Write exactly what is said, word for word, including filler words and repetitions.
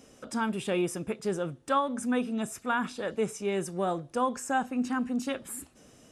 Time to show you some pictures of dogs making a splash at this year's World Dog Surfing Championships.